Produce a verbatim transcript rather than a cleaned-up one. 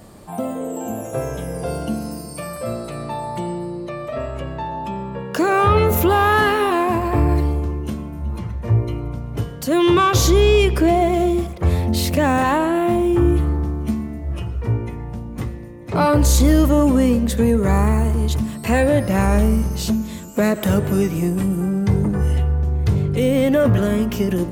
Come fly to my secret sky. On silver wings we rise, paradise wrapped up with you in a blanket of